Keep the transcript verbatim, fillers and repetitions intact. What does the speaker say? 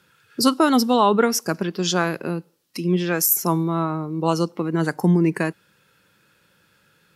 Zodpovednosť bola obrovská, pretože tým, že som bola zodpovedná za komunikáciu,